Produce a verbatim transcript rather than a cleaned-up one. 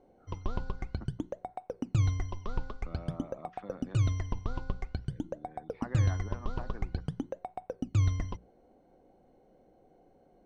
ف... ف... الحاجة يعني دايما بتاعت ال...